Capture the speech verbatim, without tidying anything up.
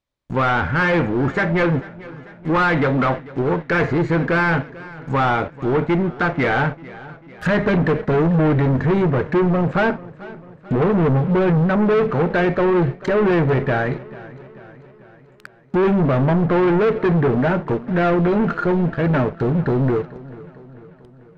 và hai vụ sát nhân qua giọng đọc của ca sĩ Sơn Ca và của chính tác giả. Hai tên trật tự Bùi Đình Thi và Trương Văn Phát, mỗi người một bên nắm lấy cổ tay tôi kéo lê về trại. Lưng và mông tôi lết trên đường đá cục đau đớn không thể nào tưởng tượng được.